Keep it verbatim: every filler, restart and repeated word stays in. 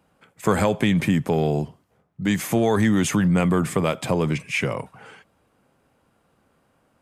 for helping people before he was remembered for that television show.